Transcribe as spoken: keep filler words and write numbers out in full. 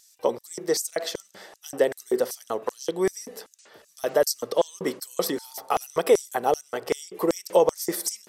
concrete the extraction, and then create a final project with it. But that's not all, because you have Alan McKay, and Alan McKay created over fifteen